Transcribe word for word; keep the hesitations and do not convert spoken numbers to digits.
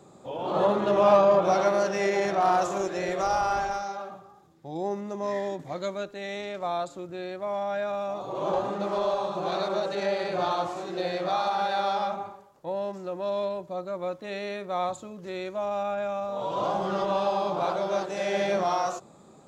ओम नमो भगवते वासुदेवाय। ओम नमो भगवते वासुदेवाय। ओम नमो भगवते वासुदेवाय। ओम नमो भगवते वासुदेवाय। ओम नमो भगवते वासुदेवाय।